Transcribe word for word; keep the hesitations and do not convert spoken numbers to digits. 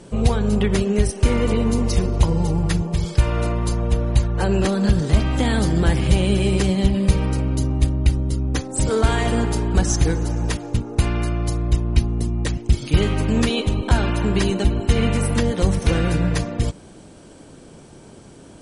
Wondering is getting too old. I'm gonna let down my hair, slide up my skirt, get me out and be the biggest little flirt.